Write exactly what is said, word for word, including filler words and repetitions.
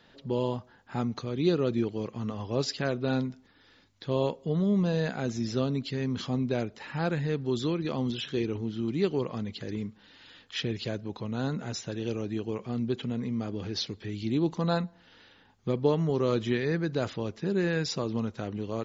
با همکاری رادیو قرآن آغاز کردند تا عموم عزیزانی که میخوان در طرح بزرگ آموزش غیر حضوری قرآن کریم شرکت بکنن از طریق رادیو قرآن بتونن این مباحث رو پیگیری بکنن و با مراجعه به دفاتر سازمان تبلیغات